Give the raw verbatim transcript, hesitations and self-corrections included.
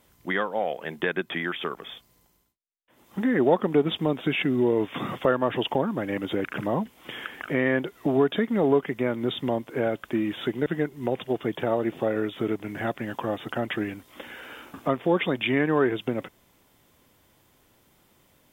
We are all indebted to your service. Okay, welcome to this month's issue of Fire Marshal's Corner. My name is Ed Camo, and we're taking a look again this month at the significant multiple fatality fires that have been happening across the country. And unfortunately, January has been a